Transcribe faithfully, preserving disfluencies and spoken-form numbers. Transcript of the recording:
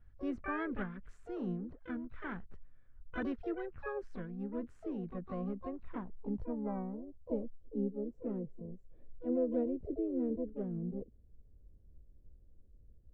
These barmbracks seemed uncut, but if you went closer, you would see that they had been cut into long, thick, even slices, and were ready to be handed round